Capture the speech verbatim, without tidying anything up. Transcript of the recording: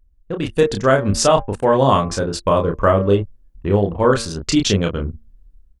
"He'll be fit to drive himself before long," said his father proudly. "The old horse is a teaching of him."